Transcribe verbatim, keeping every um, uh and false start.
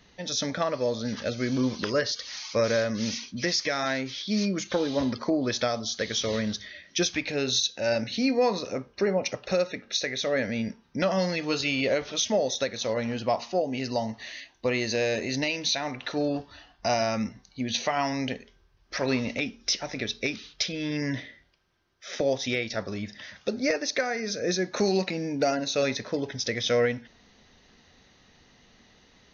into some carnivores in, as we move up the list, but um, this guy, he was probably one of the coolest out of the Stegosaurians, just because um, he was a, pretty much a perfect Stegosaurian. I mean, not only was he a, a small Stegosaurian, he was about four meters long, but his uh, his name sounded cool. Um, he was found probably in eight, I think it was eighteen forty-eight, I believe. But yeah, this guy is is a cool looking dinosaur. He's a cool looking Stegosaurian.